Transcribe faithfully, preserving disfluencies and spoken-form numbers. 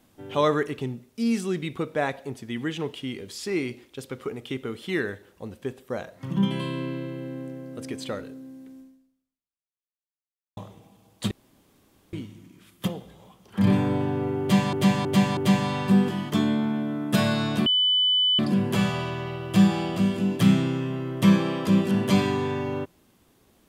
However, it can easily be put back into the original key of C just by putting a capo here on the fifth fret. Let's get started. One, two, three, four.